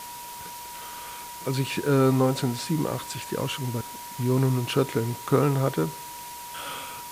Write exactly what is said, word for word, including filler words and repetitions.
Als ich äh, neunzehnhundertsiebenundachtzig die Ausstellung bei Ionen und Schöttler in Köln hatte,